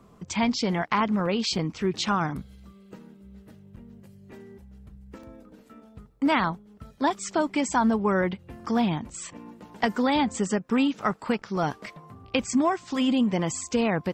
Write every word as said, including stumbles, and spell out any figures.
attention or admiration through charm. Now, let's focus on the word glance. A glance is a brief or quick look. It's more fleeting than a stare but